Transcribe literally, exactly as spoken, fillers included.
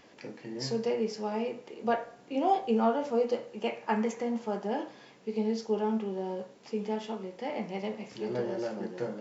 so that is why but you know in order for you to get understand further we can just go down to the Singtel shop later and let them explain to us further